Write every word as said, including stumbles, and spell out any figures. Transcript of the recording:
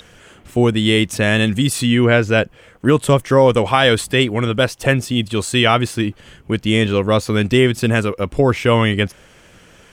for the A ten. And V C U has that real tough draw with Ohio State, one of the best ten seeds you'll see, obviously, with D'Angelo Russell. And Davidson has a, a poor showing against